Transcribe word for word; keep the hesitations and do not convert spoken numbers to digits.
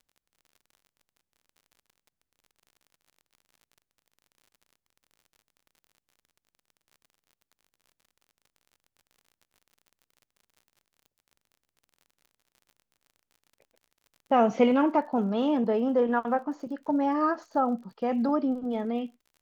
Então, se ele não está comendo ainda, ele não vai conseguir comer a ração, porque é durinha, né?